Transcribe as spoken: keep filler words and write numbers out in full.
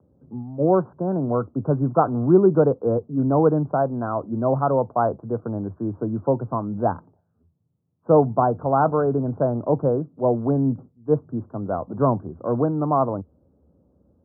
more scanning work because you've gotten really good at it. You know it inside and out. You know how to apply it to different industries, so you focus on that. So by collaborating and saying, okay, well, when this piece comes out, the drone piece, or when the modeling